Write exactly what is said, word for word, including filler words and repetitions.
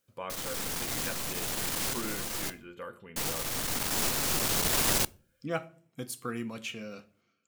box art that kept it true to the Darkwing stuff. Yeah, it's pretty much a